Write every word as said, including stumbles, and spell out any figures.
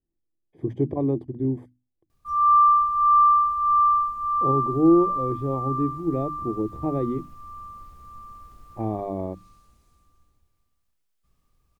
Faut que je te parle d'un truc de ouf. En gros, euh, j'ai un rendez-vous là pour euh, travailler à...